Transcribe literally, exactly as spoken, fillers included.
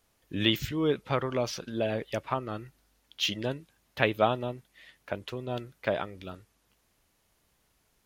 Li flue parolas la japanan, ĉinan, tajvanan, kantonan kaj anglan.